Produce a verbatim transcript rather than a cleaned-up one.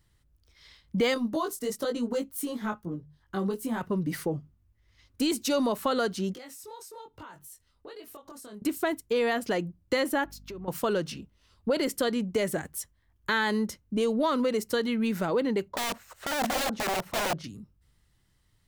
Dem both dey study wetin happen and wetin happen before. This geomorphology get small small parts wey dey focus on different areas like desert geomorphology wey dey study desert, and the one wey dey study river wey dem dey call fluvial geomorphology.